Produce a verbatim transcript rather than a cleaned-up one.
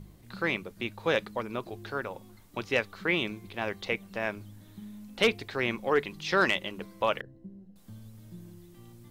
cream, but be quick or the milk will curdle. Once you have cream, you can either take them, take the cream, or you can churn it into butter.